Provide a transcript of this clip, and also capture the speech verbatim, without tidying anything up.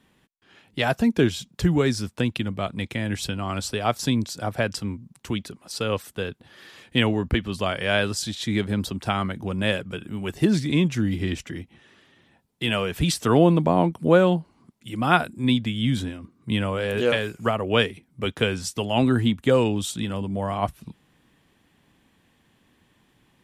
Yeah, I think there's two ways of thinking about Nick Anderson, honestly. I've seen, I've had some tweets of myself that, you know, where people's like, yeah, let's just give him some time at Gwinnett. But with his injury history, you know, if he's throwing the ball well, you might need to use him, you know, as, yeah. as, right away, because the longer he goes, you know, the more off.